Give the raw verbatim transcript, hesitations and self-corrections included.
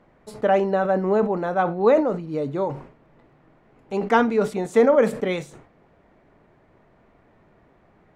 trae nada nuevo, nada bueno, diría yo. En cambio, si en Xenoverse tres